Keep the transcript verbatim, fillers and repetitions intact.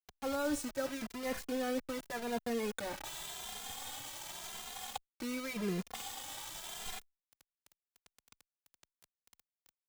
Hello, this is W B X ninety point seven F M Anchor. Do you read me?